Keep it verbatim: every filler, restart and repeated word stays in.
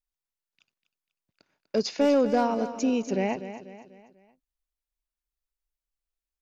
It feodale tiidrek.